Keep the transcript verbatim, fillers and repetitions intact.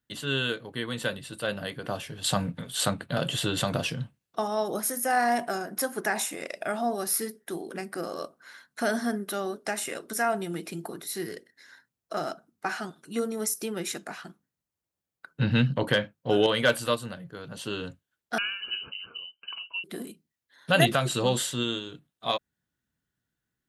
你是我可以问一下，你是在哪一个大学上上呃，就是上大学吗？哦，我是在呃政府大学，然后我是读那个彭亨州大学，不知道你有没有听过，就是呃巴亨 University Malaysia 巴亨。嗯哼，OK，我我应该知道是哪一个，但是对，那你当时候那其实是啊